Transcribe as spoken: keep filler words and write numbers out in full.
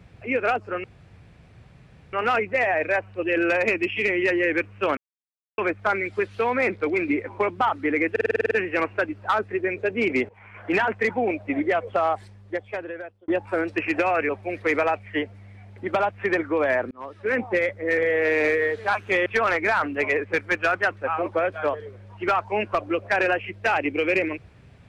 Io tra l'altro non ho idea il resto delle decine di migliaia di persone dove stanno in questo momento, quindi è probabile che ci siano stati altri tentativi in altri punti di piazza di accedere verso piazza Montecitorio o comunque i palazzi, i palazzi del governo. Sicuramente eh, c'è anche una visione grande che serveggia la piazza e comunque adesso si va comunque a bloccare la città, riproveremo